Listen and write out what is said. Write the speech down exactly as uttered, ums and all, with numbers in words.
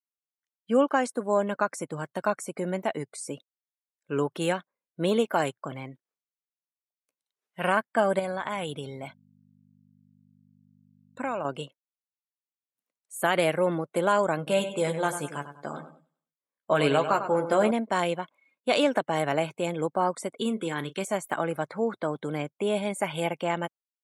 Julkaistu vuonna kaksituhattakaksikymmentäyksi. Lukija Mili Kaikkonen. Rakkaudella äidille. Prologi. Sade rummutti Lauran keittiön lasikattoon. Oli lokakuun toinen päivä ja iltapäivälehtien lupaukset intiaanikesästä olivat huuhtoutuneet tiehensä herkeämät